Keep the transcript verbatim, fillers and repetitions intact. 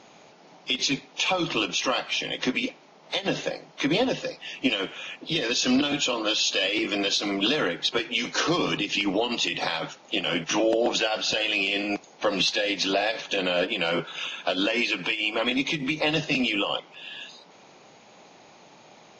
it's a total abstraction. It could be anything. It could be anything. You know, yeah, there's some notes on the stave and there's some lyrics, but you could, if you wanted, have, you know, dwarves abseiling in from stage left and a, you know, a laser beam. I mean, it could be anything you like.